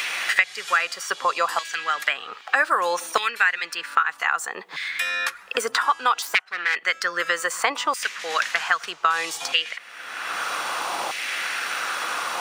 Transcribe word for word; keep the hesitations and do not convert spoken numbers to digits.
effective way to support your health and well-being. Overall, Thorne Vitamin D five thousand is a top-notch supplement that delivers essential support for healthy bones, teeth,